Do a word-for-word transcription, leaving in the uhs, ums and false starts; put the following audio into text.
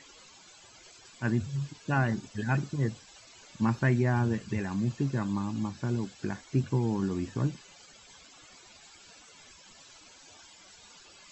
A ti te gusta el, el arte más allá de, de la música, más, más a lo plástico o lo visual.